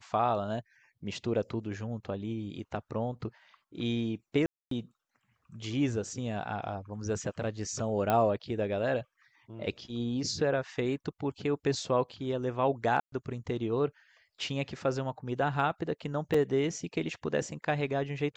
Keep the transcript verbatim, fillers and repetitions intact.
fala, né? Mistura tudo junto ali e tá pronto. E pelo que diz, assim, a, a, vamos dizer assim, a tradição oral aqui da galera, hum. é que isso era feito porque o pessoal que ia levar o gado pro interior tinha que fazer uma comida rápida, que não perdesse e que eles pudessem carregar de um jeito